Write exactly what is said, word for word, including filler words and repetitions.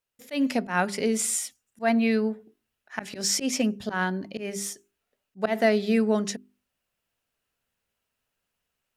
think about is when you have your seating plan is whether you want to